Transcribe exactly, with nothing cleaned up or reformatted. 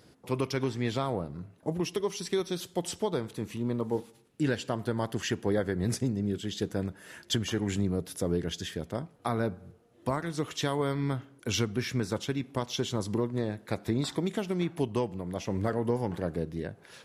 To, do czego zmierzałem, oprócz tego wszystkiego, co jest pod spodem w tym filmie, no bo ileś tam tematów się pojawia, między innymi oczywiście ten, czym się różnimy od całej reszty świata, ale bardzo chciałem, żebyśmy zaczęli patrzeć na zbrodnię katyńską i każdą jej podobną, naszą narodową tragedię,